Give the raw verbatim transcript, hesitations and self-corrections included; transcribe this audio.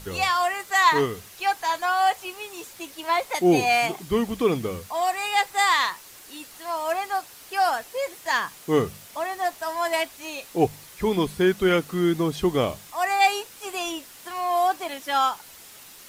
いや、俺さ、うん、今日楽しみにしてきましたって。どういうことなんだ。俺がさ、いつも俺の今日生徒さん、うん、俺の友達。お、今日の生徒役の書が。俺が一致でいつも会うてるでしょ。